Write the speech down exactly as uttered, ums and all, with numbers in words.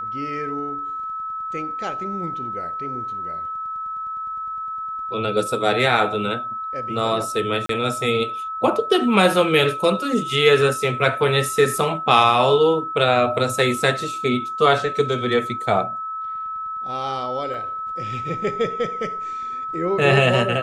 Gueiro. Tem, cara, tem muito lugar, tem muito lugar. O negócio é variado, né? É bem variado. Nossa, imagina assim. Quanto tempo mais ou menos? Quantos dias assim para conhecer São Paulo, para para sair satisfeito? Tu acha que eu deveria ficar? Ah, olha. Eu, eu moro,